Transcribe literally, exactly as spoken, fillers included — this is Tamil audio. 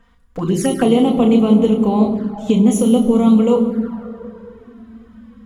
புதுசா கல்யாணம் பண்ணி வந்திருக்கோம், என்ன சொல்ல போறாங்களோ.